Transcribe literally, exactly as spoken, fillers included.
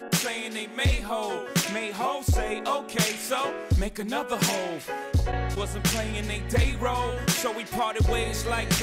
saying they made hole. Made hole say, okay, so make another hole. Wasn't playing they day role, so we parted ways like